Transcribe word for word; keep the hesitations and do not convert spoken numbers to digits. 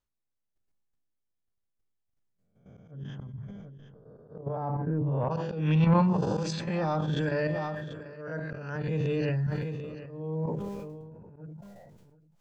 आप बहुत minimum cost पे आप जो है आप प्रोडक्ट बना के दे रहे हैं तो